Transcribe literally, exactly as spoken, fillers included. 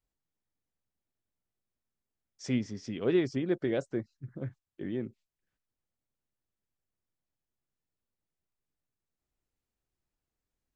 Sí, sí, sí. Oye, sí, le pegaste. Qué bien.